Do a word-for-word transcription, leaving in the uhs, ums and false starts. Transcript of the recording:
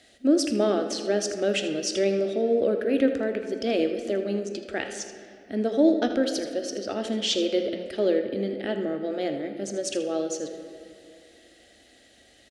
Most moths rest motionless during the whole or greater part of the day with their wings depressed, and the whole upper surface is often shaded and colored in an admirable manner, as Mister Wallace has